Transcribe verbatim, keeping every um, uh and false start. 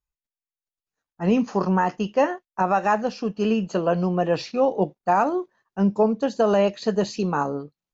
En informàtica, a vegades s'utilitza la numeració octal en comptes de l'hexadecimal.